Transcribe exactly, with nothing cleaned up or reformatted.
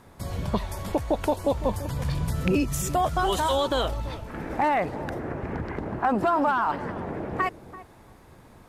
你说的，我说的。哎，很棒吧？